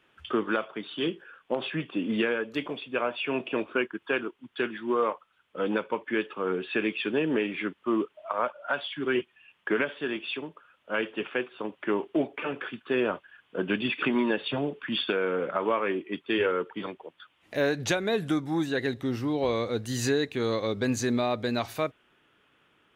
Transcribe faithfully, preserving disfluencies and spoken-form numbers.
peuvent l'apprécier. Ensuite, il y a des considérations qui ont fait que tel ou tel joueur euh, n'a pas pu être euh, sélectionné, mais je peux a- assurer que la sélection a été faite sans qu'aucun critère de discrimination puisse euh, avoir été euh, pris en compte. Euh, Jamel Debbouze, il y a quelques jours, euh, disait que euh, Benzema, Ben Arfa